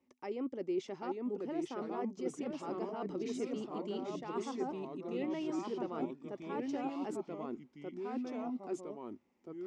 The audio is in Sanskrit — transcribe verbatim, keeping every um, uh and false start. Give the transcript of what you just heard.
अयं प्रदेशः मुघलसाम्राज्यस्य भागः भविष्यति इति शाहः निर्णयं कृतवान् तथा च